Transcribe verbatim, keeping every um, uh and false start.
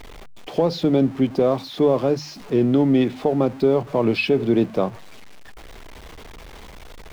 Trois semaines plus tard, Soares est nommé formateur par le chef de l'État.